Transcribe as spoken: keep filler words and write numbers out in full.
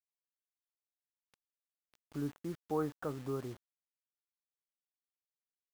включи в поисках дори